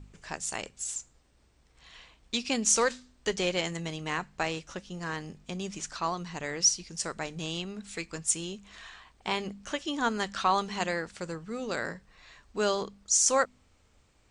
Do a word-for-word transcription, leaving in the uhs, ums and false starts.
cut sites. You can sort the data in the Minimap by clicking on any of these column headers. You can sort by name, frequency, and clicking on the column header for the ruler will sort